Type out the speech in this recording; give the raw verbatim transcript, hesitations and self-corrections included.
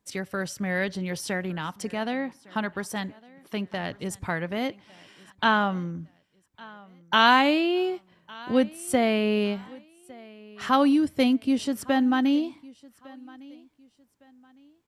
it's your first marriage and you're starting off together, one hundred percent think that is part of it. Um, I would say how you think you should spend money